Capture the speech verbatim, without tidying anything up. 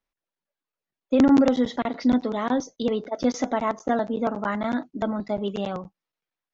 Té nombrosos parcs naturals i habitatges separats de la vida urbana de Montevideo.